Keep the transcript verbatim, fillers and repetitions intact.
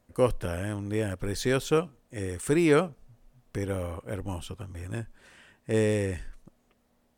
Costa, ¿eh? Un día precioso, eh, frío, pero hermoso también, ¿eh? Eh,